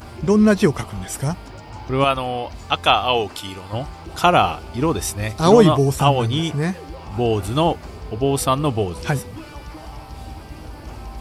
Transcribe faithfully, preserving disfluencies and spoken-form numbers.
どんな字を書くんですか？これはあの赤青黄色のカラー、色ですね。青い坊さんなんですね。青に坊主のお坊さんの坊主です、はい。